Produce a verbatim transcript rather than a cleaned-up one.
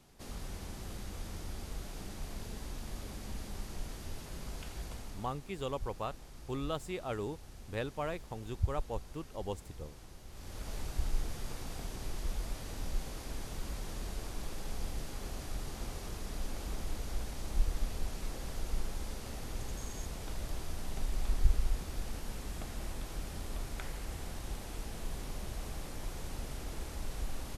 Monkey জলপ্ৰপাত পোল্লাচী আৰু ভেলপাৰাইক সংযোগ কৰা পথটোত অৱস্থিত।